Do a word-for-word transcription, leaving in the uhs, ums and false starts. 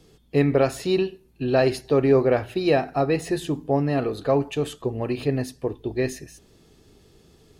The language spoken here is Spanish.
En Brasil, la historiografía a veces supone a los gauchos con orígenes portugueses.